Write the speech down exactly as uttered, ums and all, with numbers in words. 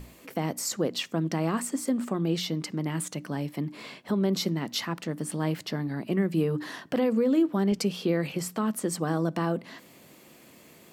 that switch from diocesan formation to monastic life, and he'll mention that chapter of his life during our interview, but I really wanted to hear his thoughts as well about